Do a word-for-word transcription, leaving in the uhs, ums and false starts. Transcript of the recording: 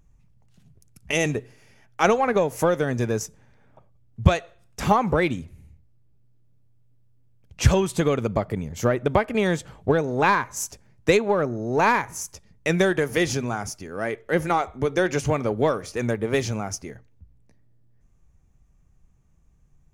And I don't want to go further into this, but Tom Brady chose to go to the Buccaneers, right? The Buccaneers were last. They were last in their division last year, right? If not, but they're just one of the worst in their division last year.